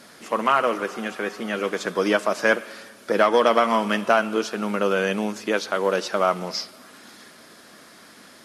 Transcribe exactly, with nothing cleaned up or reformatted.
Informar aos veciños e veciñas do que se podía facer, pero agora van aumentando ese número de denuncias, agora xa vamos